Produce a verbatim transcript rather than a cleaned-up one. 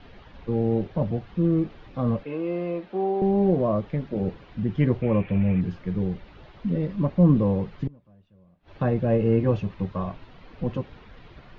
と、まあ、僕、あの、英語は結構できる方だと思うんですけど、で、まあ、今度、次の会社は海外営業職とかをちょっ